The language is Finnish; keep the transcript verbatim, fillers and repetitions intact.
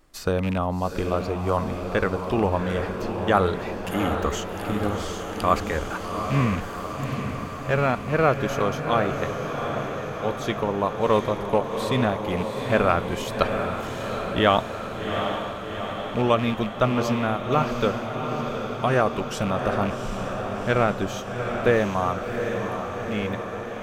Ja minä olen Matilaisen Joni. Tervetuloa miehet jälleen. Kiitos. Kiitos. Taas kerran. Mm. Herä, herätys olisi aihe. Otsikolla odotatko sinäkin herätystä? Ja mulla niin kuin tämmöisenä lähtöajatuksena tähän herätysteemaan, niin